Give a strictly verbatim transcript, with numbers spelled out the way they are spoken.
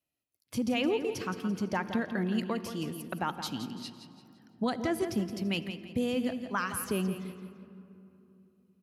Today we'll be talking to Doctor Ernie Ortiz about change. What does it take to make big, lasting